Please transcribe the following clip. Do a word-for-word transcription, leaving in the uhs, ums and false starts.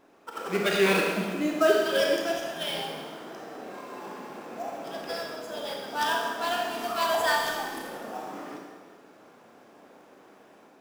Di pa sure. Di pa sure, di pa sure. Ano to magsulit? Parang, parang dito para sa akin.